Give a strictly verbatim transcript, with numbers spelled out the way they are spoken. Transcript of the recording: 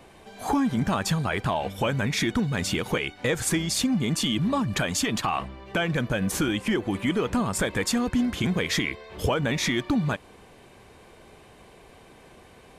欢迎大家来到淮南市动漫协会 F C 新年季漫展现场。担任本次乐舞娱乐大赛的嘉宾评委是淮南市动漫。